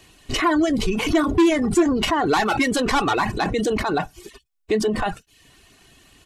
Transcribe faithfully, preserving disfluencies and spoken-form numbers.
看问题要辩证看，来嘛，辩证看嘛，来来辩证看，来辩证看。